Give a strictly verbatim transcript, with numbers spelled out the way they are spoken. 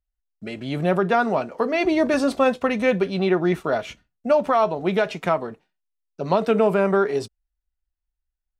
Maybe you've never done one, or maybe your business plan's pretty good, but you need a refresh. No problem, we got you covered. The month of November is